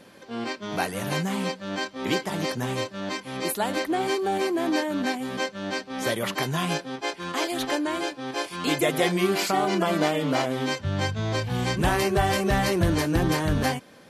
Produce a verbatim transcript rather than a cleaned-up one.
Валера Най, Виталик Най, и Славик Най, Най, Най, Най, Най, Сережка Най, Олежка Най, и дядя Миша Най, Най, Най. Най, Най, Най, Най, Най, Най, Най.